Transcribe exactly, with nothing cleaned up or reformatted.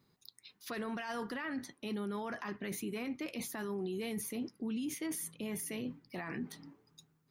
Fue nombrado Grant en honor al presidente estadounidense Ulysses S. Grant.